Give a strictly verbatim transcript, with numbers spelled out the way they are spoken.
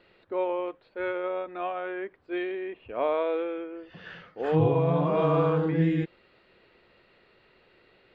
Gott verneigt sich all vor mir.